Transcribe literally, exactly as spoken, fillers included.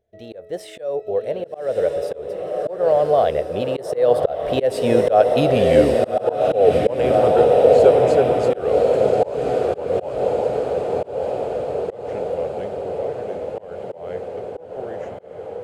D of this show or any of our other episodes, order online at media sales dot p s u dot e d u or call one eight hundred, seven seven zero, two one one one. Production funding provided in part by the Corporation